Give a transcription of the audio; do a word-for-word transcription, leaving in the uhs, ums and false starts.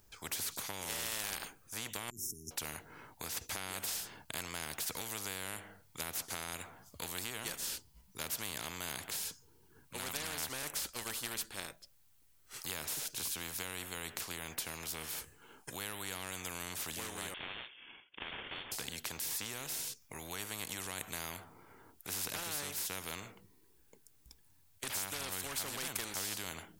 which is called The Bomb Center with Pat and Max. Over there, that's Pat. Over here, yes, that's me. I'm Max. Over Not there Max. is Max. Over here is Pat. Yes, just to be very, very clear in terms of where we are in the room for you right now. That you can see us. We're waving at you right now. This is episode Hi. seven. It's Pat, the Force Awakens. How are you doing?